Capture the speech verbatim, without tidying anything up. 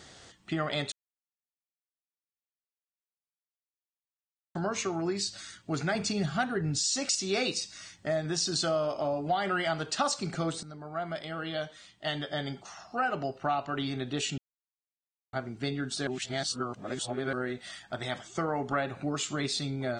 Peter Antonio. Commercial release was nineteen sixty-eight, and this is a, a winery on the Tuscan coast in the Maremma area, and an incredible property in addition to having vineyards there. Uh, they have a thoroughbred horse racing uh,